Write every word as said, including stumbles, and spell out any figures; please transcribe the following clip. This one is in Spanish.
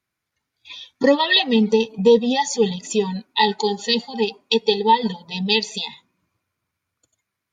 Probablemente debía su elección al consejo de Etelvaldo de Mercia.